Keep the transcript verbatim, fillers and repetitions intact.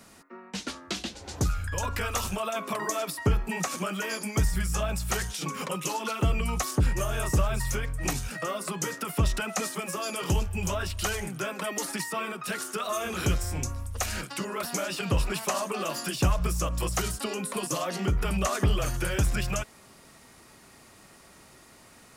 Okay, nochmal ein paar Rhymes bitten. Mein Leben ist wie Science Fiction und Lowlighter Noobs, naja, Science Ficken. Also bitte Verständnis, wenn seine Runden weich klingen, denn der muss sich seine Texte einritzen. Du rappst Märchen, doch nicht fabelhaft. Ich hab es satt, was willst du uns nur sagen mit dem Nagellack? Der ist nicht nice.